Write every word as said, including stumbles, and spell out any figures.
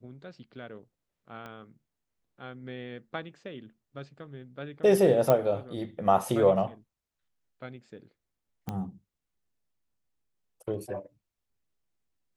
juntas y claro, a, a me Panic Sale, básicamente, Sí, sí, básicamente eso exacto. pasó Y aquí. masivo, Panic ¿no? Sale, Panic Sale. Mm, sí, sí.